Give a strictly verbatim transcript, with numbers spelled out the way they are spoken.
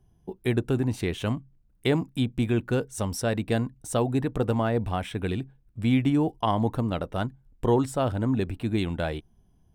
എടുത്തതിനുശേഷം എംഇപികൾക്ക് സംസാരിക്കാൻ സൗകര്യപ്രദമായ ഭാഷകളിൽ വീഡിയോ ആമുഖം നടത്താൻ പ്രോത്സാഹനം ലഭിക്കുകയുണ്ടായി.